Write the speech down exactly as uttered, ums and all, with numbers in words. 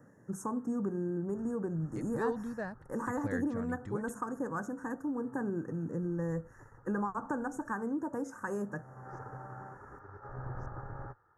بالسنتي وبالملي وبالدقيقه. الحياه هتجري منك والناس حواليك هيبقوا عايشين حياتهم وانت ال ال ال اللي معطل نفسك عن ان انت تعيش حياتك.